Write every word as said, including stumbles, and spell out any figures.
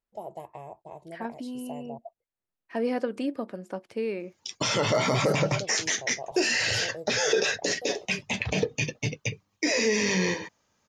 about that app, but I've never have actually you, signed up. Have you heard of Depop and stuff too?